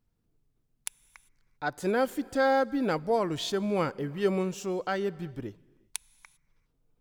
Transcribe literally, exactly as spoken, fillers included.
Atena fitaa bi na bɔɔlo hyɛ mu a ewiem nso ayɛ bibire.